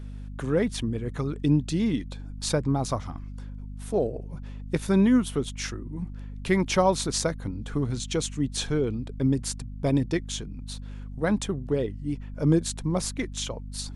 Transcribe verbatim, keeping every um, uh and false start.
"Great miracle indeed," said Mazarin, "for, if the news was true, King Charles the Second, who has just returned amidst benedictions, went away amidst musket shots.